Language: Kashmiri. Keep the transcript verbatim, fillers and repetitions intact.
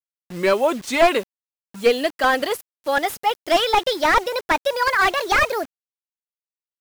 مےٚ ووت جیڑ ییٚلہِ نہٕ کاندرِس فونس پٮ۪ٹھ ترٛیٚیہِ لٹہِ یاد دِنہٕ پتہٕ تہِ میون آرڈر یاد روٗد۔